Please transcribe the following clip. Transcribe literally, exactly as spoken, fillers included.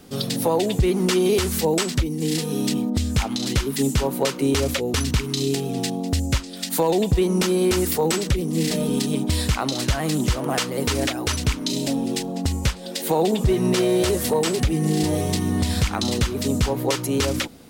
For Upini, for Upini, I'm living for forty for Upini. For Upini, for Upini, I'm online, you're my level. For Upini, for Upini, I'm living for forty